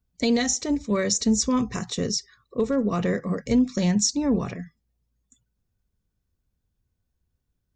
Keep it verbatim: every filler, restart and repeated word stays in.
They nest in forest and swamp patches, over water or in plants near water.